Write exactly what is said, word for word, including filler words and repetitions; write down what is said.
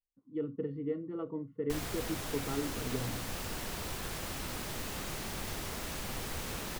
i el president de la Conferència Episcopal Italiana.